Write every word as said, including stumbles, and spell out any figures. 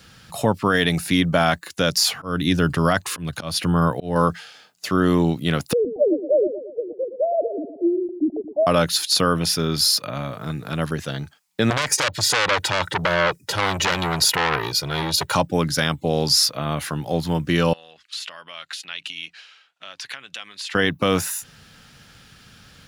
incorporating feedback that's heard either direct from the customer or through, you know, th- products, services, uh, and, and everything. In the next episode, I talked about telling genuine stories, and I used a couple examples uh, from Oldsmobile, Starbucks, Nike, uh, to kind of demonstrate both